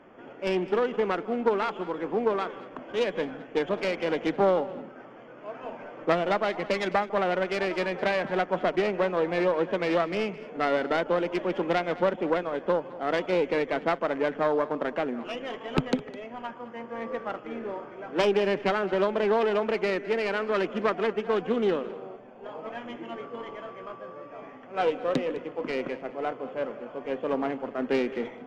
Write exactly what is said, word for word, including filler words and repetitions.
Entró y se marcó un golazo, porque fue un golazo. Fíjate, pienso que, que el equipo, la verdad, para el que esté en el banco, la verdad quiere, quiere entrar y hacer las cosas bien. Bueno, hoy, me dio, hoy se me dio a mí, la verdad, todo el equipo hizo un gran esfuerzo y bueno, esto ahora hay que, que descansar para el día del sábado jugar contra el Cali, ¿no? Leiner, ¿qué es lo que te deja más contento en este partido? Leiner Escalante, el hombre gol, el hombre que tiene ganando al equipo Atlético Junior. No, finalmente una victoria que era lo que más te necesitaba. La victoria y el equipo que, que sacó el arco cero, pienso que eso es lo más importante que...